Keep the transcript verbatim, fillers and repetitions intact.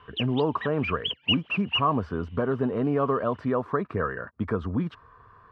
and low claims rate. We keep promises better than any other L T L freight carrier because we